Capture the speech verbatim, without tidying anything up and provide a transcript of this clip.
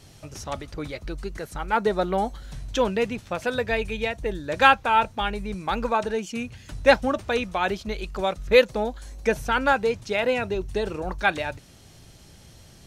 साबित हुई है, क्योंकि किसानों के वलों झोने की फसल लगाई गई है तो लगातार पानी की मंग वध रही सी ते हुण पई बारिश ने एक बार फिर तो किसानों के चेहरिਆਂ ਦੇ ਉੱਤੇ रौनकां लिया।